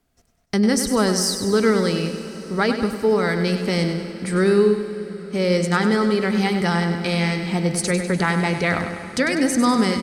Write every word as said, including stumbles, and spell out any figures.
And this was literally right before Nathan drew his nine millimeter handgun and headed straight for Dimebag Darrell. During this moment,